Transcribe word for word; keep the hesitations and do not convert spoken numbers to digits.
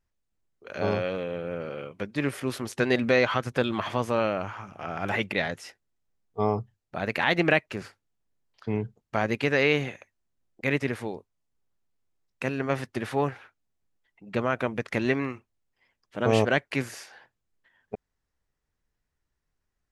اه. أه بديله الفلوس مستني الباقي، حاطط المحفظة على حجري عادي. اه. بعد كده عادي مركز. مم. بعد كده ايه، جالي تليفون، اتكلم بقى في التليفون، الجماعة كانت بتكلمني، فانا مش اه. مركز.